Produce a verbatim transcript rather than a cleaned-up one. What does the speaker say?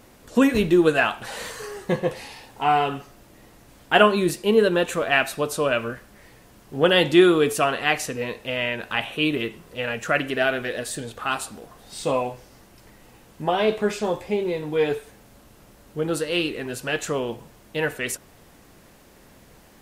completely do without. um, I don't use any of the Metro apps whatsoever. When I do, it's on accident, and I hate it, and I try to get out of it as soon as possible. So, my personal opinion with Windows eight and this Metro interface,